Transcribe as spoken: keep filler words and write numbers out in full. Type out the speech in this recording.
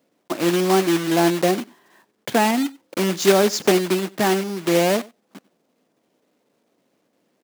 anyone in London, Tran enjoys spending time there